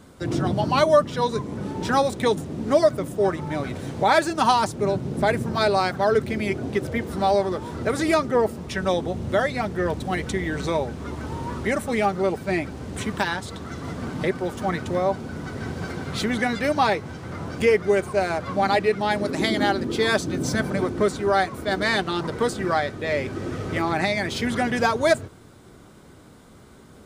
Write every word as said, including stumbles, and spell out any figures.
The Chernobyl, my work shows that Chernobyl's killed north of forty million. While I was in the hospital fighting for my life, our leukemia gets people from all over the world. There was a young girl from Chernobyl, very young girl, twenty-two years old. Beautiful young little thing. She passed April of twenty twelve. She was going to do my gig with, uh, when I did mine with the Hanging Out of the Chest and did Symphony with Pussy Riot and Femen on the Pussy Riot Day. You know, and hanging, she was going to do that with